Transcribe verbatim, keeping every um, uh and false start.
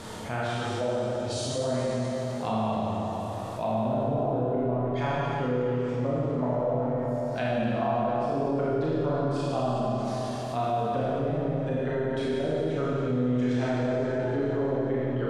Pastor Walter this morning. Um, um, we want to pastor both of them all, and uh, that's a little bit different um, uh, than going to that church and you just have a individual in your